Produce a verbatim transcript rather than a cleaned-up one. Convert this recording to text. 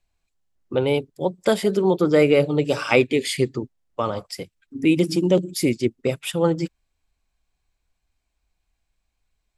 মানে পদ্মা সেতুর মতো জায়গায় এখন নাকি হাইটেক সেতু বানাচ্ছে। তো এটা চিন্তা করছি যে ব্যবসা বাণিজ্য